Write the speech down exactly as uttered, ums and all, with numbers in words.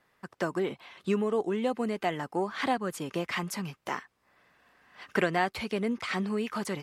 악덕을 유모로 올려보내달라고 할아버지에게 간청했다. 그러나 퇴계는 단호히 거절했다.